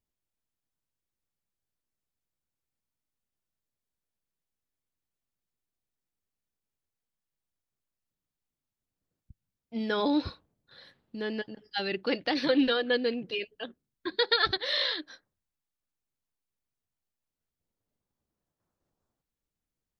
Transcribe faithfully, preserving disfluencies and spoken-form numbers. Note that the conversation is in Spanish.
No, no, no, no. A ver, cuéntalo. No, no, no entiendo.